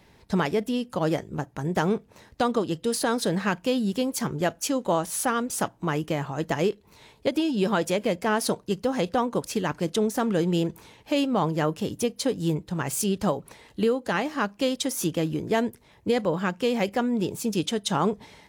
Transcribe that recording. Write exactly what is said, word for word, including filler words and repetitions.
同埋一啲個人物品等。當局亦都相信客機已經沉入超過三十米嘅海底。一啲遇害者嘅家屬亦都喺當局設立嘅中心裏面，希望有奇蹟出現，同埋試圖了解客機出事嘅原因。呢一部客機喺今年先至出廠，